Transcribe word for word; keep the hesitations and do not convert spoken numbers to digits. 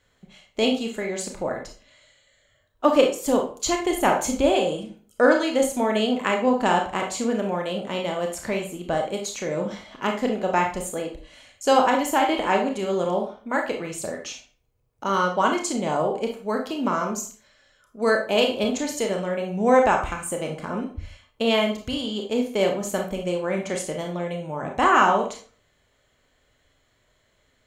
Thank you for your support. Okay, so check this out. Today, early this morning, I woke up at two in the morning. I know it's crazy, but it's true. I couldn't go back to sleep. So I decided I would do a little market research. Uh, wanted to know if working moms were A, interested in learning more about passive income, and B, if it was something they were interested in learning more about,